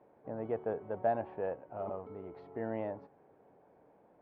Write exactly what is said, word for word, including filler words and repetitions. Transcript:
and they get the, the benefit of the experience